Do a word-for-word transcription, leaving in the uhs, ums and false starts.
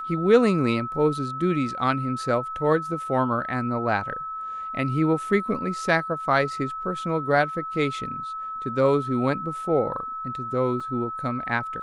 He willingly imposes duties on himself towards the former and the latter, and he will frequently sacrifice his personal gratifications to those who went before and to those who will come after.